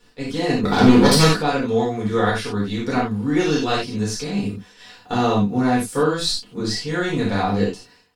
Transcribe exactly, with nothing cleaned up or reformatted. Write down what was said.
again, I mean, we'll talk about it more when we do our actual review, but I'm really liking this game. Um, when I first was hearing about it,